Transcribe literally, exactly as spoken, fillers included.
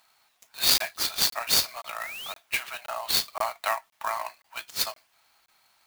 The sexes are similar, but juveniles are dark brown with some